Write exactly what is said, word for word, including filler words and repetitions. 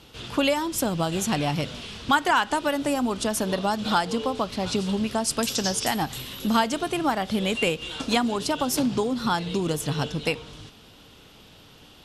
खुलेआम सहभागी झाले आहेत। मात्र आतापर्यंत या मोर्चासंदर्भात भाजप पक्षाची भूमिका स्पष्ट नसल्याने भाजपतील मराठे नेते या मोर्चापासून दोन हात दूरच राहत होते।